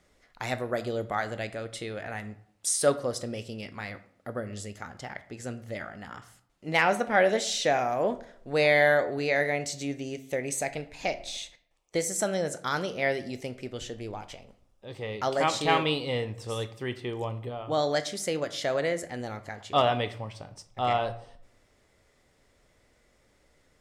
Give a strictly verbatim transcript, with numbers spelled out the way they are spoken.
I have a regular bar that I go to, and I'm so close to making it my emergency contact because I'm there enough. Now is the part of the show where we are going to do the thirty-second pitch. This is something that's on the air that you think people should be watching. Okay, I'll count, let you, count me in. So like three, two, one, go. Well, I'll let you say what show it is, and then I'll count you. Oh, in. That makes more sense. Okay. Uh,